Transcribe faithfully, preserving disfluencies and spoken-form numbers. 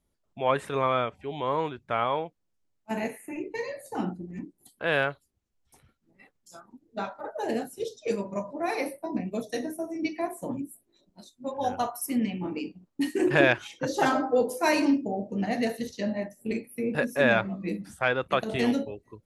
Mostra lá filmando e tal. Parece ser interessante, né? É. Então, dá para assistir, vou procurar esse também. Gostei dessas indicações. Acho que vou É. voltar para o cinema mesmo. É. Deixar um pouco, sair um pouco, né? De assistir a Netflix e ir para o É. cinema mesmo. Sai da Porque tá toquinha um tendo, pouco.